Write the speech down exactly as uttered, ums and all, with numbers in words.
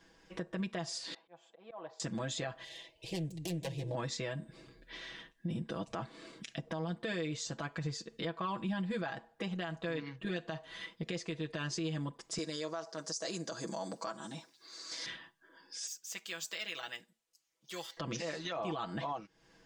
että mitäs, jos ei ole semmoisia intohimoisia, niin tuota, että ollaan töissä, taikka siis, joka on ihan hyvä, että tehdään töitä, mm. työtä ja keskitytään siihen, mutta siinä ei ole välttämättä sitä intohimoa mukana, niin sekin on sitten erilainen johtamistilanne. Se, joo, on.